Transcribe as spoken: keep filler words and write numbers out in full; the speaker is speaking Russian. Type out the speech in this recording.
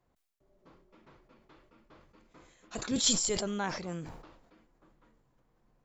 отключить все это нахрен